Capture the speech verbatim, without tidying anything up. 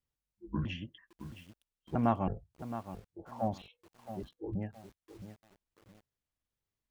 Belgique, Saint-Marin, Saint-Marin, France, France,